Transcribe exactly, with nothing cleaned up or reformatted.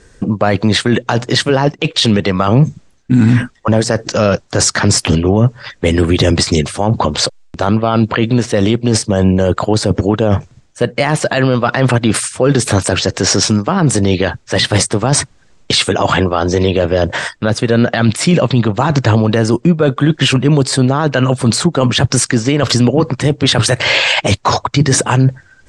Biken. Ich will halt, ich will halt Action mit dem machen. Mhm. Und habe ich gesagt, äh, das kannst du nur, wenn du wieder ein bisschen in Form kommst. Dann war ein prägendes Erlebnis, mein äh, großer Bruder, sein erster Ironman war einfach die Volldistanz. Da habe ich gesagt, das ist ein Wahnsinniger. Sag ich, weißt du was? Ich will auch ein Wahnsinniger werden. Und als wir dann am Ziel auf ihn gewartet haben und er so überglücklich und emotional dann auf uns zukam, ich habe das gesehen auf diesem roten Teppich, ich habe gesagt, ey, guck dir das an.